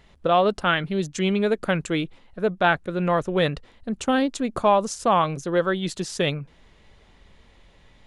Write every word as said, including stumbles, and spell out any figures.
But all the time he was dreaming of the country at the back of the north wind and trying to recall the songs the river used to sing.